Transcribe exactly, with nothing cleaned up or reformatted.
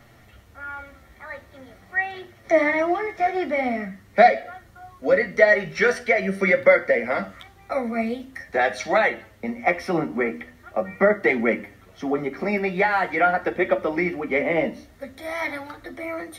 Um, I like give me a break. Dad, I want a teddy bear. Hey, what did Daddy just get you for your birthday, huh? A rake. That's right, an excellent rake. A birthday rake. So when you clean the yard, you don't have to pick up the leaves with your hands. But Dad, I want the bear and